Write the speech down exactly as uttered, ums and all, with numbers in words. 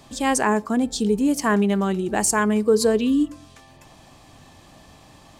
یکی از ارکان کلیدی تامین مالی و سرمایه‌گذاری